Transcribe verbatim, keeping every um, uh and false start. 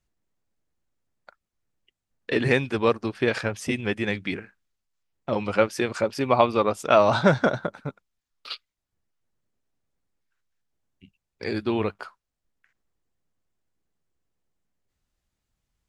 الهند برضو فيها خمسين مدينة كبيرة، او من خمسين خمسين محافظة راس اه. دورك.